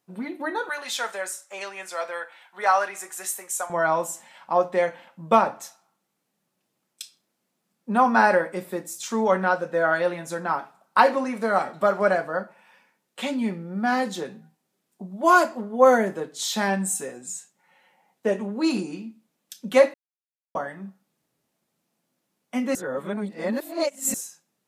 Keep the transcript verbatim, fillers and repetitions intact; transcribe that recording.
we, we're not really sure if there's aliens or other realities existing somewhere else out there. But no matter if it's true or not that there are aliens or not, I believe there are, but whatever. Can you imagine what were the chances that we get born and deserve in the face